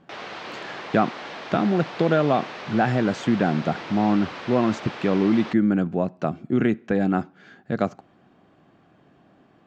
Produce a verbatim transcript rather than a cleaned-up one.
Ja tämä on mulle todella lähellä sydäntä. Mä oon luonnollisestikin ollut yli kymmenen vuotta yrittäjänä. Ekat